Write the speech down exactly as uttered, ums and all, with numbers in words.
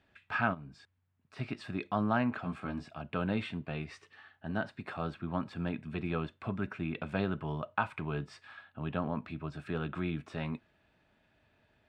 pounds. Tickets for the online conference are donation-based, and that's because we want to make the videos publicly available afterwards, and we don't want people to feel aggrieved saying,